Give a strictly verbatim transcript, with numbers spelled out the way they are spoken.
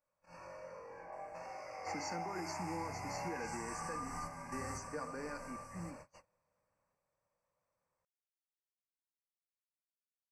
Ce symbole est souvent associé à la déesse Tanit, déesse berbère et punique.